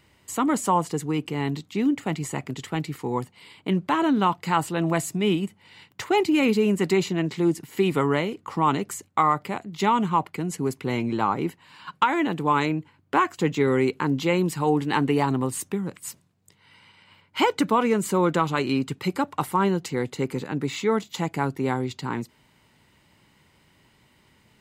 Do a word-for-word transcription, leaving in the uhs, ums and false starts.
Summer Solstice Weekend, June twenty-second to twenty-fourth, in Ballinlough Castle in Westmeath. twenty eighteen's edition includes Fever Ray, Chronics, Arca, John Hopkins, who is playing live, Iron and Wine, Baxter Jury and James Holden and the Animal Spirits. Head to body and soul dot I E to pick up a final tier ticket and be sure to check out the Irish Times.